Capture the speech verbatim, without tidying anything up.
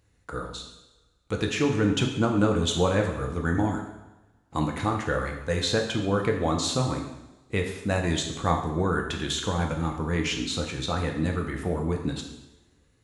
girls. But the children took no notice whatever of the remark. On the contrary, they set to work at once sewing, if that is the proper word to describe an operation such as I had never before witnessed.